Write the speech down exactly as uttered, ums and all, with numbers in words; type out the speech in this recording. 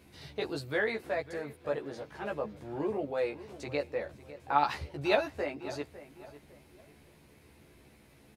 It was very effective, but it was a kind of a brutal way to get there. Uh, the other thing is if